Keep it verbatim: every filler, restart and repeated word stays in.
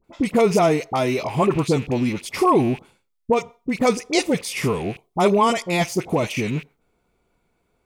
because I, I one hundred percent believe it's true, but because if it's true, I want to ask the question,